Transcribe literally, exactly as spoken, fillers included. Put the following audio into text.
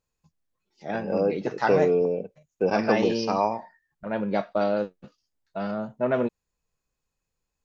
Khả năng nghĩ chắc thắng đấy. Từ, từ hai không một sáu. Năm nay mình gặp uh, uh, năm nay mình